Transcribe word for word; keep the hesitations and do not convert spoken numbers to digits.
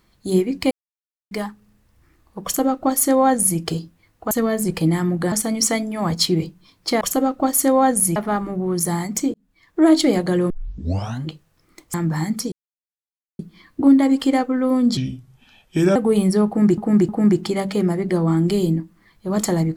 Yebikega. Okusaba kwa Ssewazike kwa Ssewazike n'amugamba asanyusa nnyo Wakibe. Kya kusaba kwa Ssewazike ava amubuuza nti lwaki oyagala wange? Amba nti gundabikira bulungi era guyinza okumbi kumbi kumbikirako emabega wange eno ewatalabika